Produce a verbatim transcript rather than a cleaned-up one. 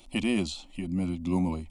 "It is," he admitted gloomily.